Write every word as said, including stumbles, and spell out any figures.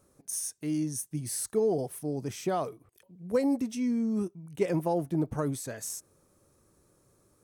is the score for the show. When did you get involved in the process?